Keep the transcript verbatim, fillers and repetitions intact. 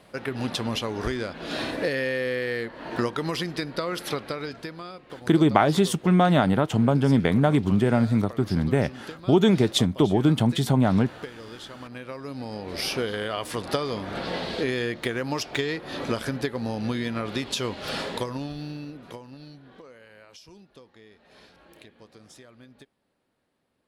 Que es mucho más aburrida. Eh, lo que hemos intentado es tratar el tema. 그리고 이 말실수뿐만이 아니라 전반적인 맥락이 문제라는 생각도 드는데 모든 계층 또 모든 정치 성향을 lo hemos eh, afrontado. Eh, queremos que la gente, como muy bien has dicho, con un con un eh, asunto que que potencialmente